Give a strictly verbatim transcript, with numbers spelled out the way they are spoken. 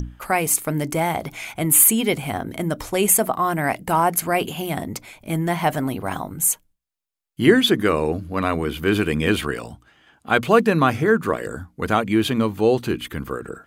Christ from the dead and seated him in the place of honor at God's right hand in the heavenly realms. Years ago, when I was visiting Israel, I plugged in my hairdryer without using a voltage converter.